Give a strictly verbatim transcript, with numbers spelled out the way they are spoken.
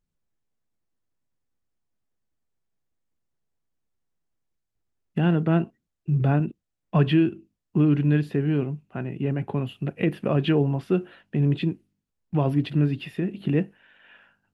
Yani ben ben acılı ürünleri seviyorum. Hani yemek konusunda et ve acı olması benim için vazgeçilmez ikisi, ikili.